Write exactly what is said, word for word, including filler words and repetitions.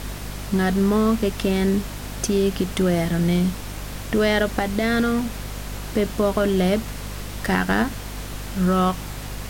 Ngat mo keken tye ki twerone. Twero pa dano pe poko leb, kaka, rok.